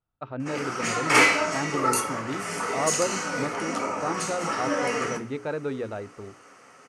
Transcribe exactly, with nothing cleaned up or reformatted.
ಹನ್ನೆರಡು ಜನರನ್ನು ಆಂಬ್ಯುಲೆನ್ಸ್ನಲ್ಲಿ ಆಬರ್ನ್ ಮತ್ತು ಕಾನ್ಕಾರ್ಡ್ ಆಸ್ಪತ್ರೆಗಳಿಗೆ ಕರೆದೊಯ್ಯಲಾಯಿತು.